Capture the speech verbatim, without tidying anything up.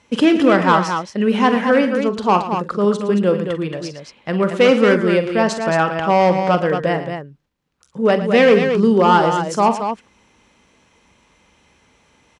He came to our house, and we had a hurried little talk with a closed window between us, and were favorably impressed by our tall brother Ben, who had very blue eyes and soft